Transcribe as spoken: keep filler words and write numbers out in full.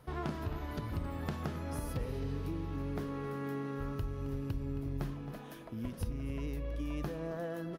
Sevgilim yitip giden